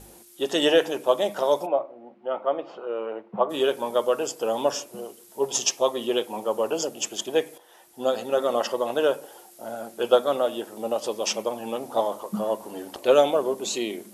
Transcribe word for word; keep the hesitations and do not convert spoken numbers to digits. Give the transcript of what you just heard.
Եթե երեք լիր փակենք, քաղաքում միանգամից փակը երեք մանկաբարձ, դրա համար որպեսզի չփակվի երեք մանկաբարձ, ինչպես գիտեք, հիմնական աշխատանքները պետական եւ մնացած աշխատանքները հիմնականում քաղաքում են։ Դրա համար որպեսզի